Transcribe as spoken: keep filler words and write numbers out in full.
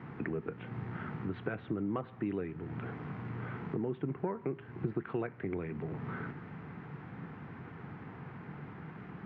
with it. The specimen must be labeled. The most important is the collecting label.